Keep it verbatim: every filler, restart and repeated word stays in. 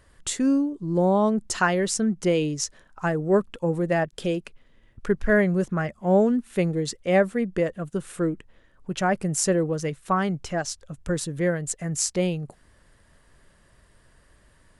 Two long, tiresome days I worked over that cake, preparing with my own fingers every bit of the fruit, which I consider was a fine test of perseverance and staying.